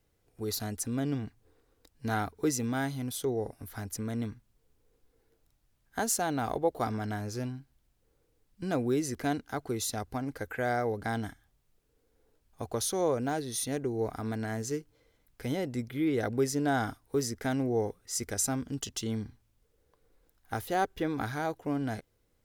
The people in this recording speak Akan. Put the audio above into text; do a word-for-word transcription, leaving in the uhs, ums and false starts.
wɔ asantema no mu, na odzi m'ahen nso wɔ mfantema no mu. Ansa na ɔbɛkɔ amanadze no, na woedzi kan akɔ esuapɔn kakra wɔ Ghana. Ɔkɔsɔɔ n'adzesua do wɔ amanadze kanyaa degree abɔdze no a odzi kan wɔ sikasɛm ntotoe mu. Afe apem aha akron na